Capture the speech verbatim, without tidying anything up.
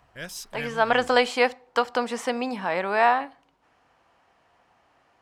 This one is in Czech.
Takže zamrzlejší je to v tom, že se míň hajruje.